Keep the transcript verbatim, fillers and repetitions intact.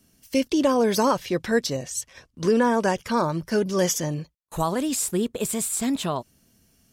fifty dollars off your purchase. Blue Nile dot com, code LISTEN. Quality sleep is essential.